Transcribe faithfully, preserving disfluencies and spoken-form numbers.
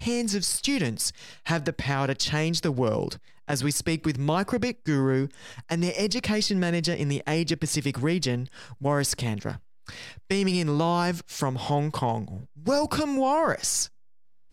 hands of students have the power to change the world, as we speak with Microbit Guru and their education manager in the Asia Pacific region, Waris Kandra. Beaming in live from Hong Kong. Welcome, Waris.